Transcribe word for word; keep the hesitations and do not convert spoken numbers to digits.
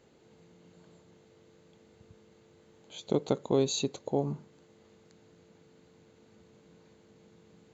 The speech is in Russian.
что такое ситком